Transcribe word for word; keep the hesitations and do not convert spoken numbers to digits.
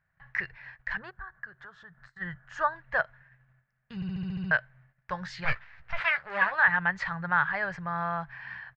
紙パック就是纸装的的东西，就像牛奶还蛮长的嘛，还有什么